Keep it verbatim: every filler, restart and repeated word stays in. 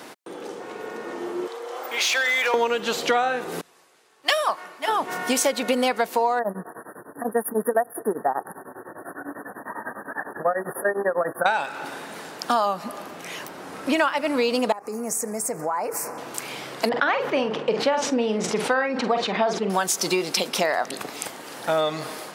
You sure you don't want to just drive? No, no. You said you've been there before, and I just need to let you do that. Why are you saying it like that? Oh, you know, I've been reading about being a submissive wife, and I think it just means deferring to what your husband wants to do to take care of you. Um...